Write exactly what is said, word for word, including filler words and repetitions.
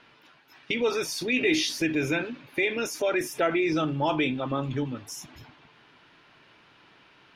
He was a Swedish citizen famous for his studies on mobbing among humans.